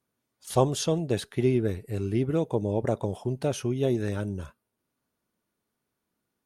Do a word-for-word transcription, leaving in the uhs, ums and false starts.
Thompson describe el libro como obra conjunta suya y de Anna.